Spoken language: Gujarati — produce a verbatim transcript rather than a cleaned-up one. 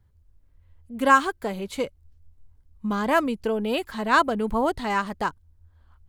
ગ્રાહક કહે છે, મારા મિત્રોને ખરાબ અનુભવો થયા હતા.